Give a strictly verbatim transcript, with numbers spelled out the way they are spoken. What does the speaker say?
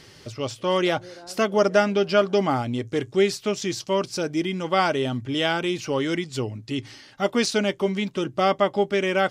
La sua storia sta guardando già al domani e per questo si sforza di rinnovare e ampliare i suoi orizzonti. A questo ne è convinto il Papa, coopererà